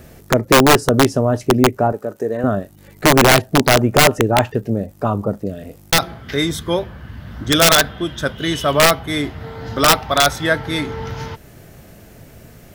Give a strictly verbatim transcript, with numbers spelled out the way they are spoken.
करते हुए सभी समाज के लिए कार्य करते रहना है, क्योंकि राजपूत आदिकाल से राष्ट्र हित में काम करते आए हैं। तेईस को जिला राजपूत क्षत्रिय सभा की ब्लॉक परासिया की